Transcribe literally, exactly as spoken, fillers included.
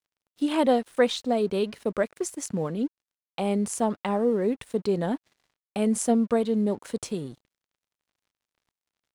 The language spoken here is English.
He had a fresh-laid egg for breakfast this morning, and some arrowroot for dinner, and some bread and milk for tea.